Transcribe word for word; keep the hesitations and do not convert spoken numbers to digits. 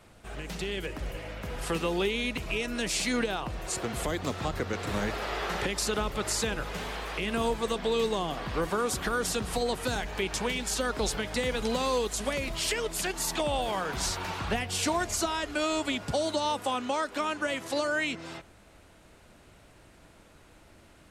McDavid for the lead in the shootout. It's been fighting the puck a bit tonight. Picks it up at center. In over the blue line. Reverse curse in full effect. Between circles, McDavid loads. Wade shoots and scores. That short side move he pulled off on Marc-Andre Fleury.